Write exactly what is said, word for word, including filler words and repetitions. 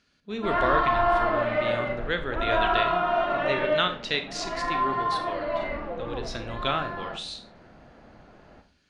We were bargaining for one beyond the river the other day, and they would not take sixty rubles for it, though it is a Nogai horse.